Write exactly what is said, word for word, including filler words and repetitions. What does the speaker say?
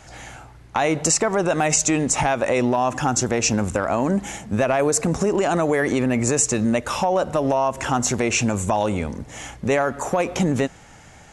I discovered that my students have a law of conservation of their own that I was completely unaware even existed, and they call it the law of conservation of volume. They are quite convinced